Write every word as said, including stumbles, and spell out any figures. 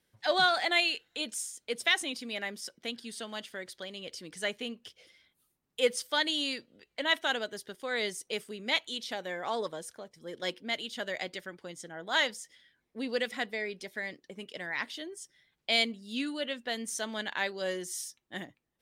Well, and I, it's it's fascinating to me, and I'm thank you so much for explaining it to me, because I think it's funny, and I've thought about this before, is if we met each other, all of us collectively, like met each other at different points in our lives, we would have had very different, I think, interactions. And you would have been someone I was,